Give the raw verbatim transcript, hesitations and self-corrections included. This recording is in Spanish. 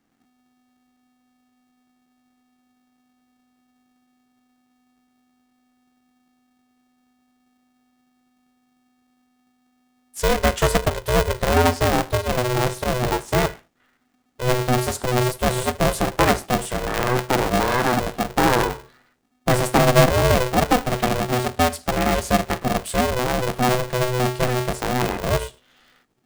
Sí, de hecho se permite reclutar la base de datos de los maestros de la C E P. Y entonces, como dices tú, eso se puede usar para extorsionar, para hablar, a lo mejor para, pues hasta mandar un reporte, porque a lo mejor se puede exponer ahí cierta corrupción, ¿no? A lo mejor algo que no quieren que salga a la luz.